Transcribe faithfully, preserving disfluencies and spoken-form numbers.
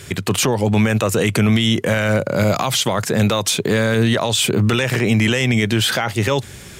Tot zorg op het moment dat de economie uh, uh, afzwakt en dat uh, je als belegger in die leningen dus graag je geld